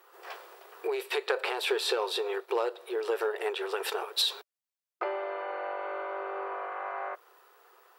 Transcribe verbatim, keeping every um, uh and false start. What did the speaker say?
We've picked up cancerous cells in your blood, your liver, and your lymph nodes.